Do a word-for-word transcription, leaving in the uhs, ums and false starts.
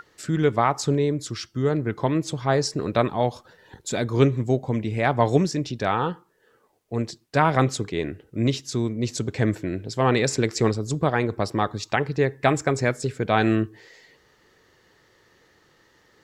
Gefühle wahrzunehmen, zu spüren, willkommen zu heißen und dann auch zu ergründen, wo kommen die her, warum sind die da und daran zu gehen, nicht zu, nicht zu bekämpfen. Das war meine erste Lektion, das hat super reingepasst, Markus. Ich danke dir ganz, ganz herzlich für deinen